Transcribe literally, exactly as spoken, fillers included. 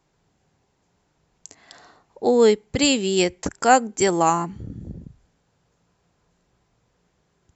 ой привет как дела